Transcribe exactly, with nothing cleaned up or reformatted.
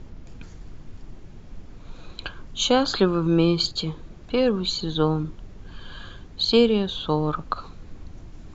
счастливы вместе первый сезон серия сорок